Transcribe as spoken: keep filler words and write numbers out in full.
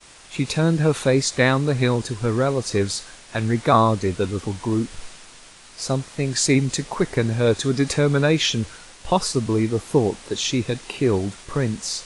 She turned her face down the hill to her relatives and regarded the little group. Something seemed to quicken her to a determination, possibly the thought that she had killed Prince.